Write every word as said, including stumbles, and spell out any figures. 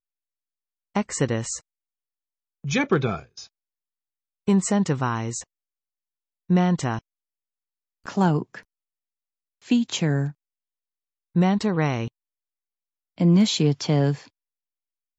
Exodus. Jeopardize. Incentivize. Manta. Cloak. Feature. Manta ray. Initiative.